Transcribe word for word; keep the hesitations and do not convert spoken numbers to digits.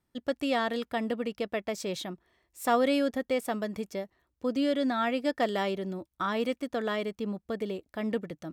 നാല്പത്തിയാറിൽ കണ്ടുപിടിക്കപ്പെട്ട ശേഷം സൗരയൂഥത്തെ സംബന്ധിച്ച് പുതിയൊരു നാഴികക്കല്ലായിരുന്നു ആയിരത്തിതൊള്ളായിരത്തി മുപ്പതിലെ കണ്ടുപിടിത്തം.